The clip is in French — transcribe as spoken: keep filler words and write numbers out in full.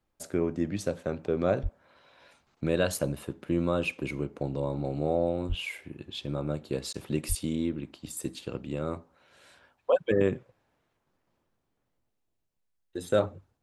Parce qu'au début, ça fait un peu mal. Mais là, ça me fait plus mal. Je peux jouer pendant un moment. Je suis- J'ai ma main qui est assez flexible, qui s'étire bien. Ouais, mais c'est ça.